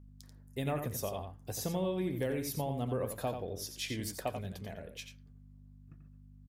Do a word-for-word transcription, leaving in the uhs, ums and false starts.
In Arkansas, a similarly very small number of couples choose covenant marriage.